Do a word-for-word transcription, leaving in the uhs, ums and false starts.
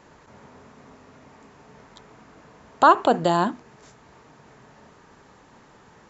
папа да